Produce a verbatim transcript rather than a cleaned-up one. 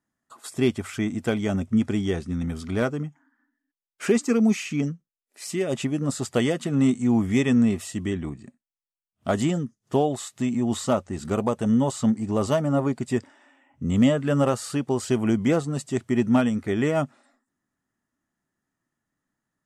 встретившие итальянок неприязненными взглядами, шестеро мужчин, все, очевидно, состоятельные и уверенные в себе люди. Один, толстый и усатый, с горбатым носом и глазами на выкате, немедленно рассыпался в любезностях перед маленькой Леа,